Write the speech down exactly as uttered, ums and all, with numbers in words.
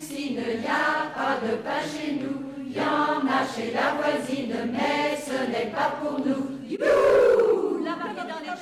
S'il n'y a pas de pain chez nous, il y en a chez la voisine, mais ce n'est pas pour nous.